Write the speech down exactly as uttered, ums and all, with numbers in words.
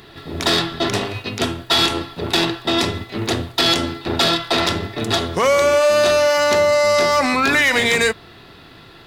Oh, I'm living in it.